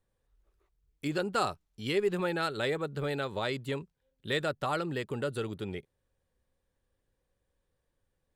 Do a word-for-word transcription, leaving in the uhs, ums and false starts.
ఇదంతా ఏ విధమైన లయబద్ధమైన వాయిద్యం లేదా తాళం లేకుండా జరుగుతుంది.